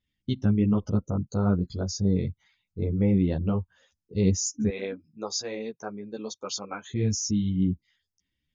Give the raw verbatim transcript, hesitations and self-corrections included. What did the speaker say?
y también otra tanta de clase eh, media, ¿no? Este, no sé, también de los personajes, si